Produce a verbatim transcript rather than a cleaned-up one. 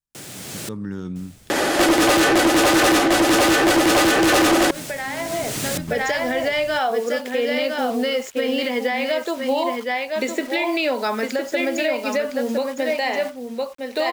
comme le... बच्चा घर जाएगा, बच्चा खेलने कूदने इसमें ही रह जाएगा तो वो डिसिप्लिन नहीं होगा। मतलब समझ रहे हैं कि जब होमवर्क मिलता है, जब होमवर्क मिलता है